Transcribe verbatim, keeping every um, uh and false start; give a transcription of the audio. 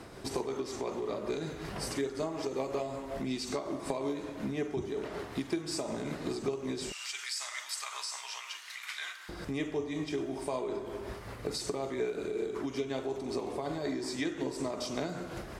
Stałego składu Rady stwierdzam, że Rada Miejska uchwały nie podjęła i tym samym, zgodnie z przepisami ustawy o samorządzie gminnym, niepodjęcie uchwały w sprawie udzielenia wotum zaufania jest jednoznaczne